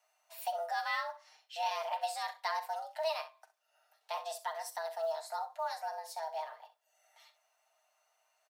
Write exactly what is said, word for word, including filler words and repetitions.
fingoval, že je revizor telefonních linek. Tehdy spadl z telefonního sloupu a zlomil si obě nohy.